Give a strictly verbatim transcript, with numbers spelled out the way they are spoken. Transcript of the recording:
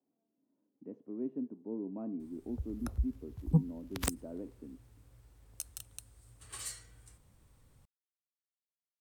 Desperation to borrow money will also lead people to ignore the new directions.